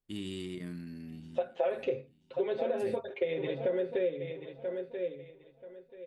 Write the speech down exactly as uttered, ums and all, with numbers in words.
Y, mm, Sa- ¿Sabes qué? Tú mencionas eso de que directamente, directamente, directamente